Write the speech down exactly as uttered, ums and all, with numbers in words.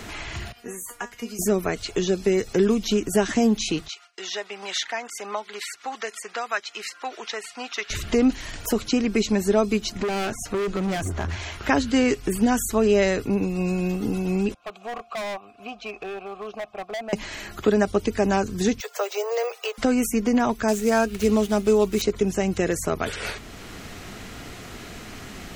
zaktywizować, żeby ludzi zachęcić, żeby mieszkańcy mogli współdecydować i współuczestniczyć w tym, co chcielibyśmy zrobić dla swojego miasta. Każdy zna swoje mm, podwórko, widzi różne problemy, które napotyka nas w życiu codziennym i to jest jedyna okazja, gdzie można byłoby się tym zainteresować.